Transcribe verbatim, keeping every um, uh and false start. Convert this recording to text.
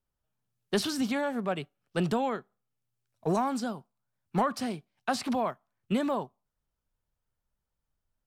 This was the year, everybody. Lindor, Alonso, Marte, Escobar, Nimmo.